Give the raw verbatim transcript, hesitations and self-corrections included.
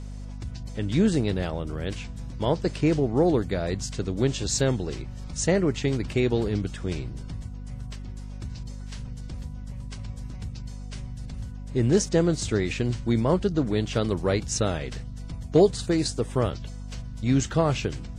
And using an Allen wrench, mount the cable roller guides to the winch assembly, sandwiching the cable in between. In this demonstration, we mounted the winch on the right side. Bolts face the front. Use caution.